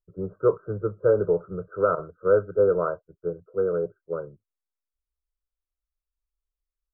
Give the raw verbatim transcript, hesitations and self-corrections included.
The instructions obtainable from the Quran for everyday life have been clearly explained.